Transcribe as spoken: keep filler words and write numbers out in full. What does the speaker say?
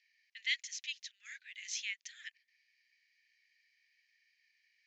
and then to speak to Margaret as he had done.